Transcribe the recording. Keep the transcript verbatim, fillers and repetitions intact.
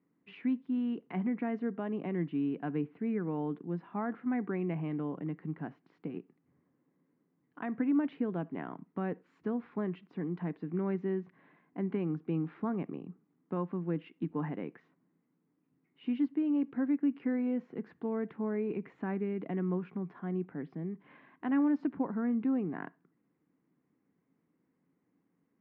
shrieky, Energizer Bunny energy of a three-year-old was hard for my brain to handle in a concussed state. I'm pretty much healed up now, but still flinch at certain types of noises and things being flung at me, both of which equal headaches. She's just being a perfectly curious, exploratory, excited, and emotional tiny person, and I want to support her in doing that.